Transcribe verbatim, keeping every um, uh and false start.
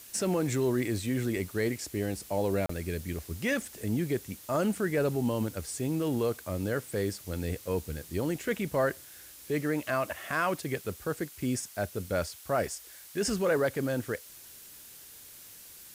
Someone jewelry is usually a great experience all around. They get a beautiful gift, and you get the unforgettable moment of seeing the look on their face when they open it. The only tricky part, figuring out how to get the perfect piece at the best price. This is what I recommend for